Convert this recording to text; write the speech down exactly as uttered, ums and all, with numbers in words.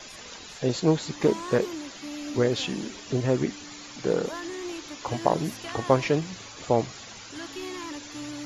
There is no secret that where she inhabits the compound, compunction form.